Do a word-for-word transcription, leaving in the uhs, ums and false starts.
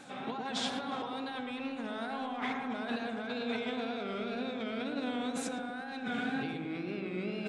وأشفقن منها وحملها الإنسان